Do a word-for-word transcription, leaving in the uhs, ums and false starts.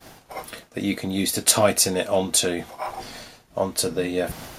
that you can use to tighten it onto onto the uh,